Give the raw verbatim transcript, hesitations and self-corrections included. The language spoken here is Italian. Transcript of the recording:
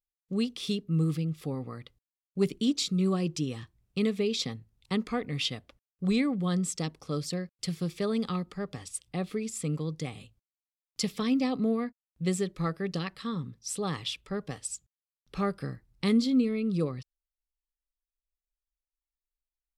We keep moving forward. With each new idea, innovation, and partnership, we're one step closer to fulfilling our purpose every single day. To find out more, visit parker.com slash purpose. Parker, engineering your